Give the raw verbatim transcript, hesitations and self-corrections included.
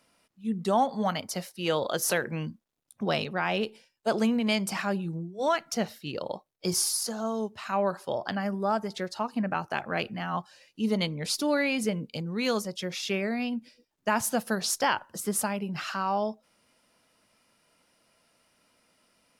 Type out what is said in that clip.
you don't want it to feel a certain way, right? But leaning into how you want to feel is so powerful. And I love that you're talking about that right now, even in your stories and, and reels that you're sharing. That's the first step, is deciding how